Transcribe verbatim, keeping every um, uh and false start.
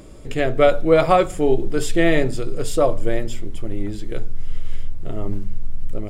Can, but we're hopeful. The scans are, are so advanced from twenty years ago. Um, they